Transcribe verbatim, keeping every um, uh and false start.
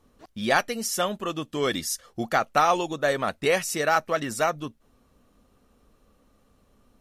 E atenção, produtores! O catálogo da Emater será atualizado